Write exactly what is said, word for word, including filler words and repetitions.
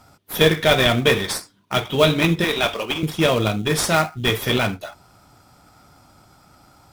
cerca de Amberes, actualmente la provincia holandesa de Zelanda.